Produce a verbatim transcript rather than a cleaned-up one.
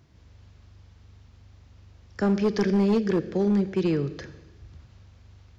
компьютерные игры полный период